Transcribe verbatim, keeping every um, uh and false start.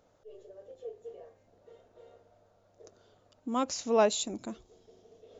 макс влащенко